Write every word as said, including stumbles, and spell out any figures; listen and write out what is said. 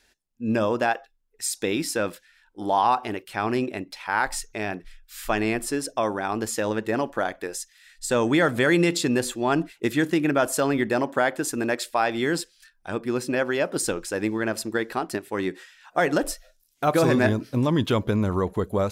know that space of law and accounting and tax and finances around the sale of a dental practice. So we are very niche in this one. If you're thinking about selling your dental practice in the next five years, I hope you listen to every episode because I think we're going to have some great content for you. All right, let's Absolutely. Go ahead, Matt. And let me jump in there real quick, Wes.